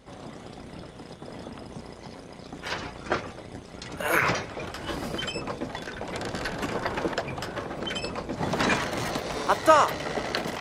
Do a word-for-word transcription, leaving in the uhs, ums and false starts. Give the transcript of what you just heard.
あった。